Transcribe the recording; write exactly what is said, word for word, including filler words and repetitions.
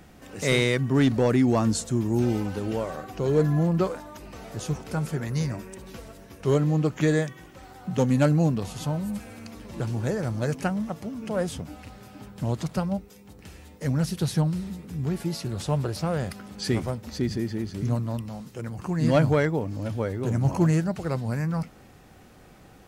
Everybody wants to rule the world. Todo el mundo, eso es tan femenino. Todo el mundo quiere dominar el mundo. Eso son las mujeres. Las mujeres están a punto de eso. Nosotros estamos en una situación muy difícil, los hombres, ¿sabes? Sí, sí, sí, sí, sí. No, no, no. Tenemos que unirnos. No es juego, no es juego. Tenemos no. que unirnos porque las mujeres no.